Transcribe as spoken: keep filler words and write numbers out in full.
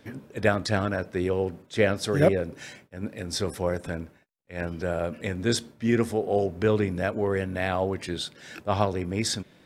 downtown at the old Chancery, yep. and, and, and so forth. And, and uh, in this beautiful old building that we're in now, which is the Holly Mason